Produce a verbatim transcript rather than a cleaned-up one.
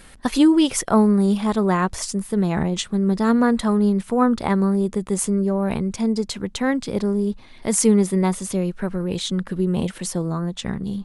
A few weeks only had elapsed since the marriage when Madame Montoni informed Emily that the Signora intended to return to Italy as soon as the necessary preparation could be made for so long a journey.